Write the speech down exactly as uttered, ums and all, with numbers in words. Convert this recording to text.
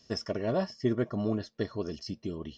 Descargada, sirve como un espejo del sitio original.